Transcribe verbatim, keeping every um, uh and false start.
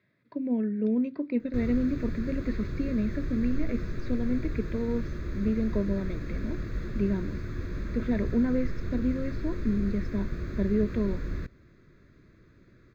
Como lo único que es verdaderamente importante, lo que sostiene esa familia es solamente que todos viven cómodamente, ¿no? Digamos. Entonces, claro, una vez perdido eso, ya está, perdido todo.